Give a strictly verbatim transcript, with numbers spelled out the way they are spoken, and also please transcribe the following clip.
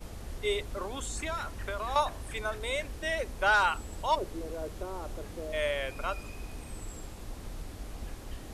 e Russia, però finalmente da oggi in realtà, perché tra